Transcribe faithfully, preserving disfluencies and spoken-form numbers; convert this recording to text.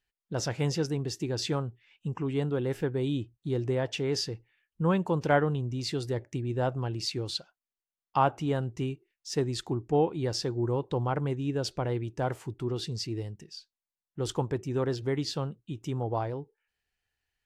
Las agencias de investigación, incluyendo el F B I y el D H S, no encontraron indicios de actividad maliciosa. A T and T se disculpó y aseguró tomar medidas para evitar futuros incidentes. Los competidores Verizon y T-Mobile